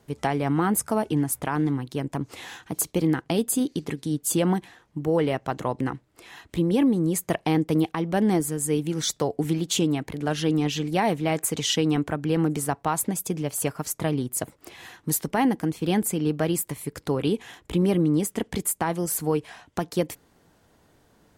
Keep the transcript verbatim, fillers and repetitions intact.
Виталия Манского иностранным агентом. А теперь на эти и другие темы более подробно. Премьер-министр Энтони Альбанезе заявил, что увеличение предложения жилья является решением проблемы безопасности для всех австралийцев. Выступая на конференции лейбористов Виктории, премьер-министр представил свой пакет